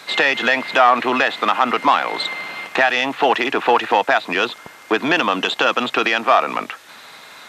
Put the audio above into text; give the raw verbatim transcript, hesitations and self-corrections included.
stage length down to less than one hundred miles, carrying forty to forty-four passengers with minimum disturbance to the environment.